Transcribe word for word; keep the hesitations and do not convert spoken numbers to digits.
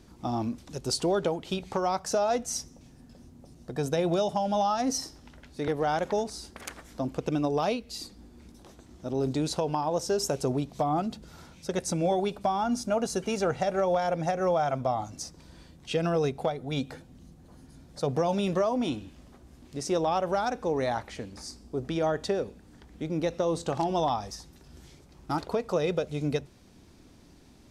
um, at the store don't heat peroxides because they will homolyze. So you give radicals, don't put them in the light. That'll induce homolysis. That's a weak bond. Let's look at some more weak bonds. Notice that these are heteroatom-heteroatom bonds, generally quite weak. So bromine-bromine, you see a lot of radical reactions with B R two. You can get those to homolyze. Not quickly, but you can get